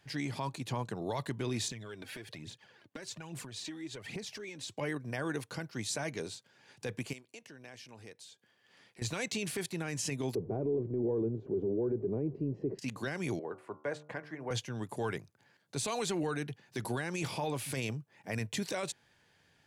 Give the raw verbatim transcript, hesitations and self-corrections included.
country, honky-tonk, and rockabilly singer in the fifties, best known for a series of history-inspired narrative country sagas that became international hits. His nineteen fifty-nine single, The Battle of New Orleans, was awarded the nineteen sixty Grammy Award for Best Country and Western Recording. The song was awarded the Grammy Hall of Fame, and in two thousand